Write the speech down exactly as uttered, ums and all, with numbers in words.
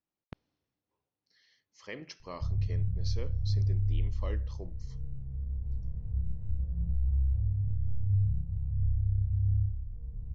Fremdsprachenkenntnisse sind in dem Fall Trumpf.